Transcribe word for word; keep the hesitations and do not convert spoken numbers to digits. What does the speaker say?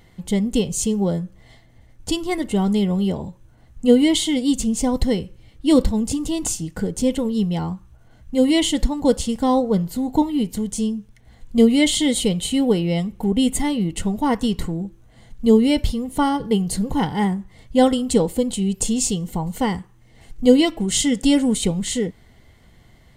整点新闻。今天的主要内容有：纽约市疫情消退，幼童今天起可接种疫苗；纽约市通过提高稳租公寓租金；纽约市选区委员鼓励参与重划地图；纽约频发领存款案，一零九分局提醒防范；纽约股市跌入熊市。